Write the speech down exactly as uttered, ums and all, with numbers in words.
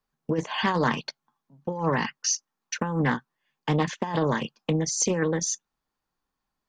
with halite, borax, trona, and aphthiolite in the Searles